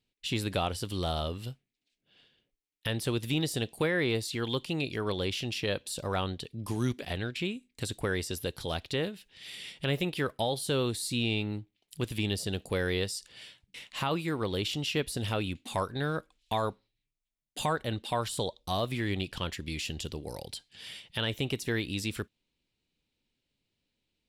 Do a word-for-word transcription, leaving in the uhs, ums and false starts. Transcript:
She's the goddess of love. And so with Venus in Aquarius, you're looking at your relationships around group energy, because Aquarius is the collective. And I think you're also seeing with Venus in Aquarius how your relationships and how you partner are part and parcel of your unique contribution to the world. And I think it's very easy for